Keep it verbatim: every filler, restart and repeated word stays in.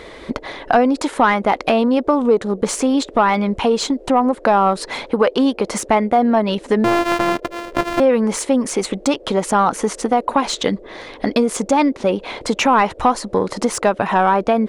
only to find that amiable Riddle besieged by an impatient throng of girls who were eager to spend their money for the hearing the Sphinx's ridiculous answers to their question, and incidentally to try if possible to discover her identity.